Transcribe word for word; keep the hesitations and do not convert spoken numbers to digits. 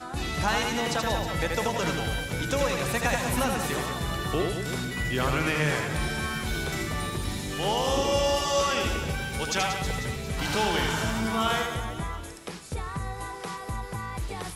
帰りのお茶もペットボトルの伊藤園が世界初なんですよ。お、やるね。おーい、お茶伊藤園うまい。